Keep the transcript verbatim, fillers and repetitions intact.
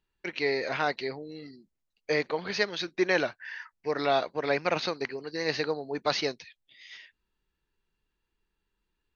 porque, ajá, que es un, eh, ¿cómo es que se llama? Un centinela, por la, por la misma razón de que uno tiene que ser como muy paciente.